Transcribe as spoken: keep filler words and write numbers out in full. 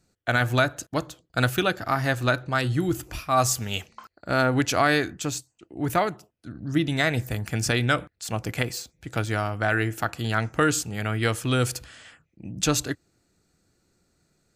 And I've let, what? And I feel like I have let my youth pass me. Uh, which I just, without reading anything, can say no, it's not the case. Because you're a very fucking young person, you know, you have lived just a